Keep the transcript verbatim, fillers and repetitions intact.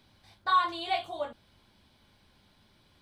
ตอนนี้เลยคุณ